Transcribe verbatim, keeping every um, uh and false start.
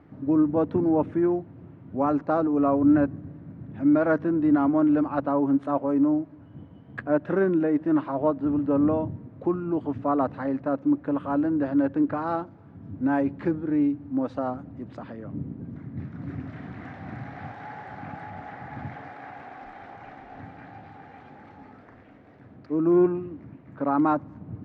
ጉልበቱን ወፊዩ ዋልታል ኡላውነት ሕመረትን ዲናሞን ልምዓታው ህንጻ ኮይኑ ቀትርን ለይትን ሓወት ዝብል ዘሎ ኩሉ ክፋላት ሓይልታት ምክልኻልን ድሕነትን ከዓ ናይ ክብሪ ሞሳ ይብጻሕዮ ጥሉል ክራማት